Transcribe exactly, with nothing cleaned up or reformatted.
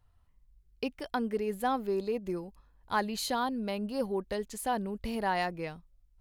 ਇਕ ਅੰਗਰੇਜ਼ਾਂ ਵੇਲੇ ਦਿਓ ਆਲੀਸ਼ਾਨ ਮਹਿੰਗੇ ਹੋਟਲ ਚ ਸਾਨੂੰ ਠਹਿਰਾਇਆ ਗਿਆ.